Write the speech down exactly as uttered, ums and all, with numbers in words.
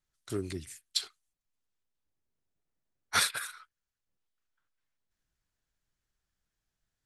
그런 게 있죠.